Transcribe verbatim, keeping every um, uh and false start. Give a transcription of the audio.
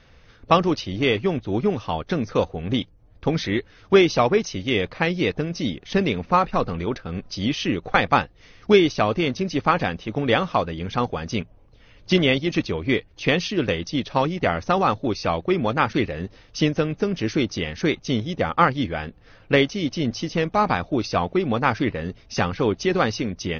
帮助企业用足用好政策红利，同时为小微企业开业登记、申领发票等流程及时快办，为小店经济发展提供良好的营商环境。今年一至九月，全市累计超 一点三万户小规模纳税人新增增值税减税近 一点二亿元，累计近七千八百户小规模纳税人享受阶段性减